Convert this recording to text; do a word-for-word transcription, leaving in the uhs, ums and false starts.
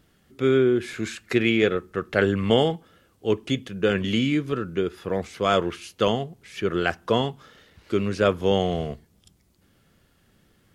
Je peux souscrire totalement au titre d'un livre de François Roustan sur Lacan que nous avons